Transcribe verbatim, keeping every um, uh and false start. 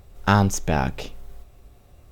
Arnsberg